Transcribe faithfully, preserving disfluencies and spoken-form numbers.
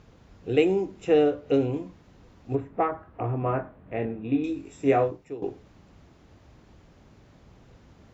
Ling Cher-eng, Mustaq Ahmad and Lee Siew Choh.